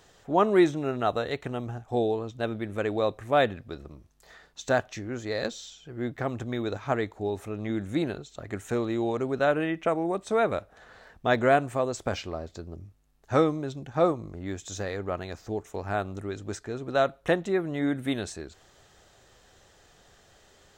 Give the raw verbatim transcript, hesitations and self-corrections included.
For one reason or another, Ickenham Hall has never been very well provided with them. Statues, yes. If you come to me with a hurry call for a nude Venus, I could fill the order without any trouble whatsoever. My grandfather specialized in them. Home isn't home, he used to say, running a thoughtful hand through his whiskers, without plenty of nude Venuses.